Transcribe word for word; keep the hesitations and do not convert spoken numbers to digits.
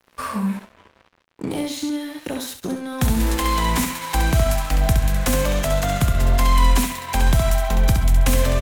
Niežně rozplynou.